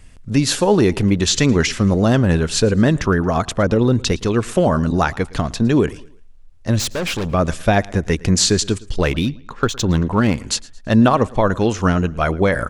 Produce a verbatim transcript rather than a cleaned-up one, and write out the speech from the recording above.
These folia can be distinguished from the laminate of sedimentary rocks by their lenticular form and lack of continuity, and especially by the fact that they consist of platy, crystalline grains, and not of particles rounded by wear.